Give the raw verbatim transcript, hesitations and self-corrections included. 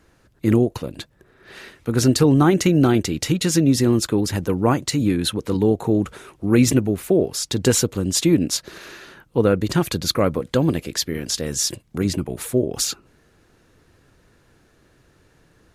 in Auckland. Because until nineteen ninety, teachers in New Zealand schools had the right to use what the law called reasonable force to discipline students. Although it'd be tough to describe what Dominic experienced as reasonable force.